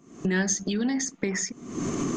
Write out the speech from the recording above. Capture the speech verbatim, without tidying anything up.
y una especie